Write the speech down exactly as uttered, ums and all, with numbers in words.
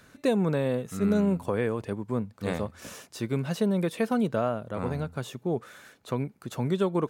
때문에 쓰는 음. 거예요, 대부분. 그래서 네. 지금 하시는 게 최선이다라고 어. 생각하시고 정, 그 정기적으로